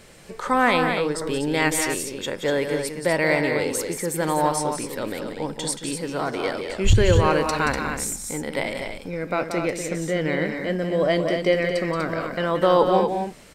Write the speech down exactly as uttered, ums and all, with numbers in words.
Crying always being nasty, which I feel like is better anyways, because then I'll also be filming. It won't just be his audio. Usually a lot of times in a day. You're about to get some dinner, and then we'll end at dinner tomorrow. And although it won't